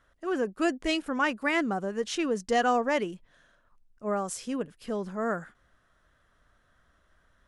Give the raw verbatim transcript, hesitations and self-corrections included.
It was a good thing for my grandmother that she was dead already, or else he would have killed her.